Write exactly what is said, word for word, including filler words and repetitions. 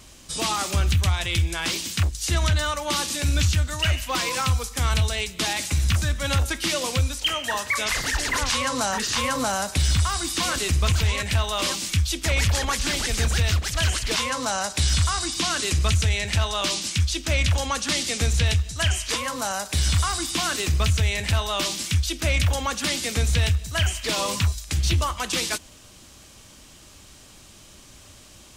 Bar one Friday night, chilling out watching the Sugar Ray fight. I was kinda laid back, sipping up tequila when this girl walked up. She said, Sheila, Miss Sheila. I responded by saying hello. She paid for my drink and then said, let's go. Sheila. I responded by saying hello. She paid for my drink and then said, let's go. Sheila. I responded by saying hello. She paid for my drink and then said, let's go. She bought my drink. I